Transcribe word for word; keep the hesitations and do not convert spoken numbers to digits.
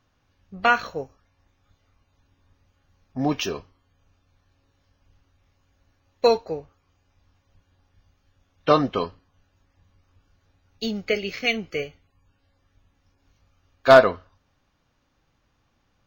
Bajo. Mucho. Poco. Tonto. Inteligente. Caro.